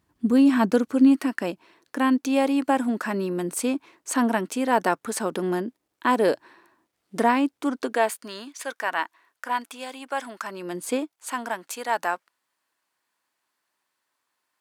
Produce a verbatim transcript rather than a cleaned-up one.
बै हादोरफोरनि थाखाय क्रान्तियारि बारहुंखानि मोनसे सांग्रांथि रादाब फोसावदोंमोन आरो द्राइड-तुर्तगासनि सोरखारा क्रान्तियारि बारहुंखानि मोनसे सांग्रांथि रादाब